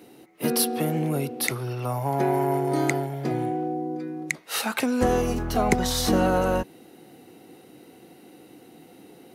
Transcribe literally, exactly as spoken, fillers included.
It's been way too long. If I could lay down beside